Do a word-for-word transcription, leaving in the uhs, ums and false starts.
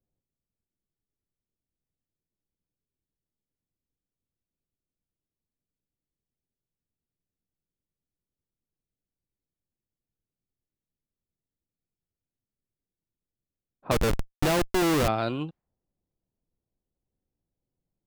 好的，要不然